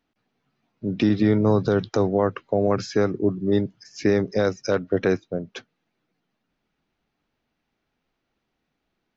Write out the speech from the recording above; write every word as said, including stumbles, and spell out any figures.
Did you know that the word commercial would mean same as advertisement?